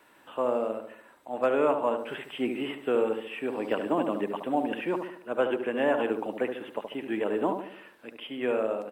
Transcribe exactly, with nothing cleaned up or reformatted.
Euh, en valeur tout ce qui existe sur Gare-des-Dents et dans le département, bien sûr, la base de plein air et le complexe sportif de Gare-des-Dents, qui... Euh,